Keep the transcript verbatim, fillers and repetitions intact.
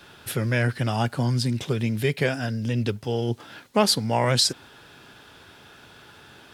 For American icons, including Vicar and Linda Bull, Russell Morris